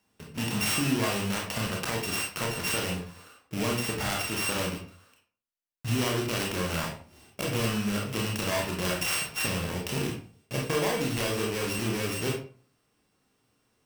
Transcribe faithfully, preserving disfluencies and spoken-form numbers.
you can see why in that kind of culture, culture setting, once the pastor said, you always got to go now, and then uh, then you get all the guys saying, okay. And for a lot of these guys, it was, it was, it,